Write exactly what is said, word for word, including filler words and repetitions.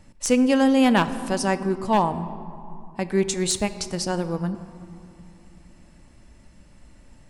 Singularly enough, as I grew calm, I grew to respect this other woman.